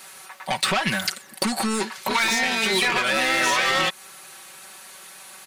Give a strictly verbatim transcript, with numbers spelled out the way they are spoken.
Antoine ? Coucou. Ouais, ouais, ouais.